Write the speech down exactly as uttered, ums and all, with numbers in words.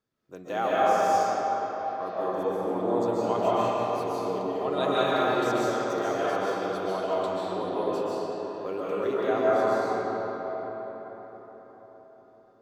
Then Dallas are both New Orleans and Washington. So one and a half years Dallas versus Washington, New Orleans. But at the rate Dallas